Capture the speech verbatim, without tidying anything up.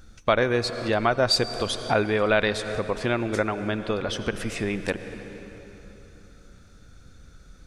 Paredes, llamadas septos alveolares, proporcionan un gran aumento de la superficie de intercambio.